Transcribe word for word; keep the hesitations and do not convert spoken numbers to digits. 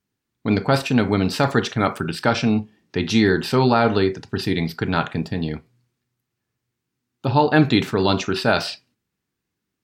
When the question of women's suffrage came up for discussion, they jeered so loudly that the proceedings could not continue. The hall emptied for lunch recess.